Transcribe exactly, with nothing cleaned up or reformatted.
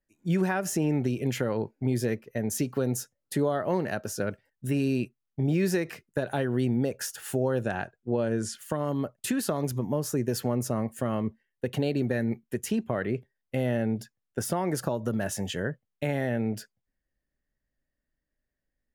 you have seen the intro music and sequence to our own episode. The music that I remixed for that was from two songs, but mostly this one song from the Canadian band The Tea Party. And the song is called The Messenger. And